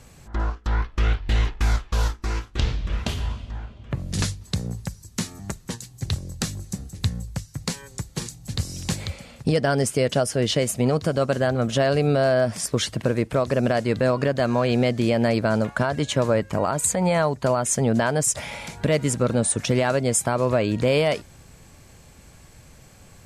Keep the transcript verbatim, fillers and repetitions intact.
jedanaest je časova i šest minuta. Dobar dan vam želim. Slušajte prvi program Radio Beograda. Moje ime je Dijana Ivanov-Kadić. Ovo je Talasanje, a u Talasanju danas predizborno sučeljavanje stavova i ideja